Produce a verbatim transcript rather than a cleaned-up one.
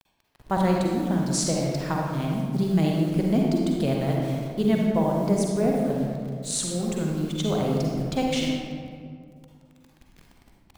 But I do not understand how men remain connected together in a bond as brethren, sworn to mutual aid and protection.